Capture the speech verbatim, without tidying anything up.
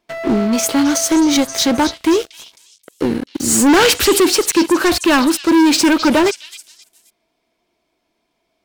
Myslela jsem, že třeba ty? Znáš přece všechny kuchařky a hospodyně široko daleko.